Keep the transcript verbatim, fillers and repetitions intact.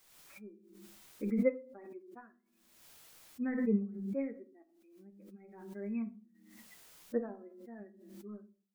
hey, exists by his side. Mercy Morn stares at that thing like it might offer an answer, but all it does is look.